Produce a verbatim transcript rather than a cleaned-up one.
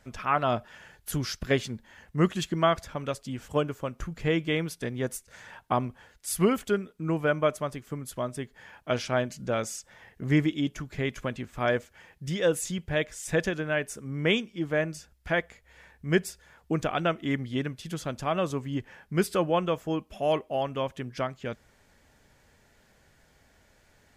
Montana zu sprechen. Möglich gemacht haben das die Freunde von zwei K Games, denn jetzt am zwölften November zweitausendfünfundzwanzig erscheint das W W E zwei K fünfundzwanzig D L C Pack Saturday Night's Main Event Pack mit unter anderem eben jedem Tito Santana sowie Mister Wonderful, Paul Orndorff, dem Junkyard